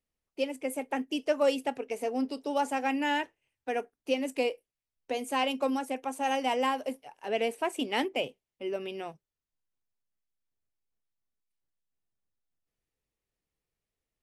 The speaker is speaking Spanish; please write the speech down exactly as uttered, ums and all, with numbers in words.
tienes que ser tantito egoísta porque según tú, tú vas a ganar, pero tienes que pensar en cómo hacer pasar al de al lado. Es, a ver, es fascinante el dominó.